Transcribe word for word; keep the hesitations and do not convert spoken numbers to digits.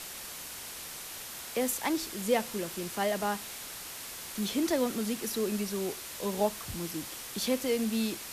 Er ist eigentlich sehr cool auf jeden Fall, aber die Hintergrundmusik ist so irgendwie so Rockmusik. Ich hätte irgendwie